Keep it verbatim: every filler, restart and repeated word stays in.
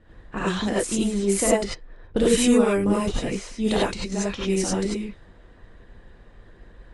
Ah, that's easily said, but if you were in my place, you'd act exactly as I do.